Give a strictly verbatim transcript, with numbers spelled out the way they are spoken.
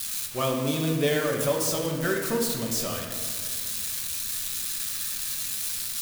While kneeling there, I felt someone very close to my side.